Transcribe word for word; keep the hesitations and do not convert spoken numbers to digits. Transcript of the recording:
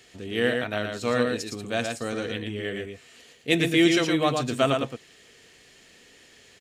the year, and our desire is to invest further in the area. In the future, we want to develop